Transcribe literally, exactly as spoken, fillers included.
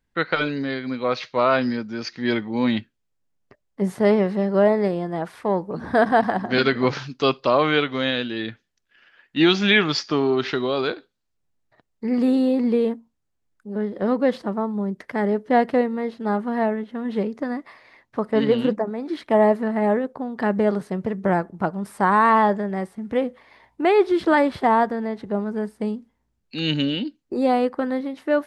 Por causa do meu negócio, tipo, ai meu Deus, que vergonha. Isso aí, vergonha alheia, né? Fogo. Vergonha, total vergonha ali. E os livros, tu chegou a ler? Lily. Go- Eu gostava muito, cara. E o pior é que eu imaginava o Harry de um jeito, né? Porque o livro Uhum. também descreve o Harry com o cabelo sempre bra- bagunçado, né? Sempre meio desleixado, né? Digamos assim. Uhum. E aí, quando a gente vê o